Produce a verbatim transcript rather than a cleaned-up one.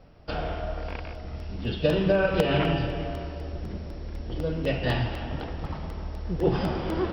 Just getting there at the end. Just let him get there. Oof.